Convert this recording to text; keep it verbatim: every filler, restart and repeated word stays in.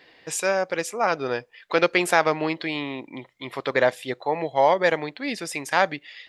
Essa pra esse lado, né. Quando eu pensava muito em em em fotografia como hobby, era muito isso, assim, sabe.